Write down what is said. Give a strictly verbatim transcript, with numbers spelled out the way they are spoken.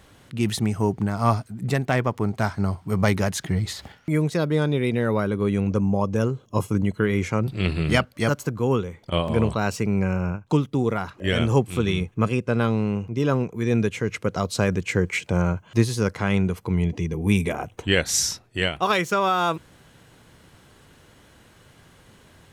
gives me hope na ah, dyan tayo papunta, no? By God's grace. Yung sinabi nga ni Rainer a while ago, yung the model of the new creation. Mm-hmm. Yep, yep. That's the goal eh. Uh-oh. Ganong klaseng uh, kultura. Yeah. And hopefully, mm-hmm. makita ng, hindi lang within the church but outside the church na this is the kind of community that we got. Yes. Yeah. Okay, so um,